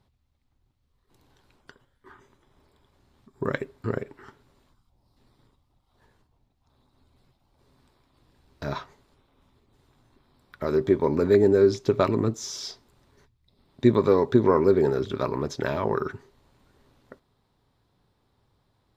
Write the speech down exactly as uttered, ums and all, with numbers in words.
Right, right. Uh, are there people living in those developments? People though people are living in those developments now, or